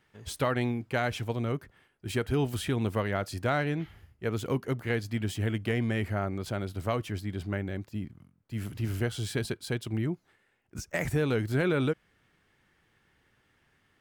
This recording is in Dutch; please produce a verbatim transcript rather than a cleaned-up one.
starting cache of wat dan ook. Dus je hebt heel verschillende variaties daarin. Je hebt dus ook upgrades die dus je hele game meegaan. Dat zijn dus de vouchers die je dus meeneemt. Die, die, die verversen steeds opnieuw. Het is echt heel leuk. Het is heel leuk.